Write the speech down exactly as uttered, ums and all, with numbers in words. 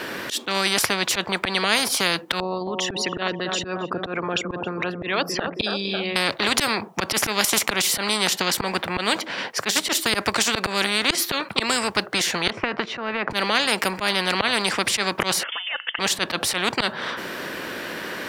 что если вы что-то не понимаете, то лучше всегда отдать человеку, который, может быть, там разберется. И людям, вот если у вас есть, короче, сомнения, что вас могут обмануть, скажите, что я покажу договор юристу, и мы его подпишем. Если этот человек нормальный, компания нормальная, у них вообще вопросов нет, потому что это абсолютно